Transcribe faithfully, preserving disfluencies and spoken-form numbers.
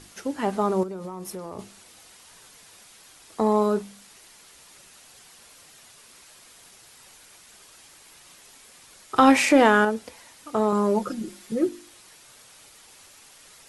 初排放的我有点忘记了。呃，啊，是呀，嗯、我可能，嗯。